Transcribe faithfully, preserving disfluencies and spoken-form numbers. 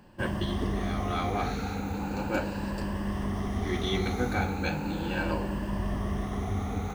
แบบนี้แล้วเราอะก็แบบอยู่ดีมันก็กลายเป็นแบบนี้อะเรา